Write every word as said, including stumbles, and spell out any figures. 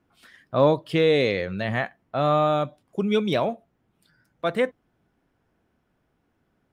โอเคนะฮะเอ่อคุณเหมียวเหมียวประเทศ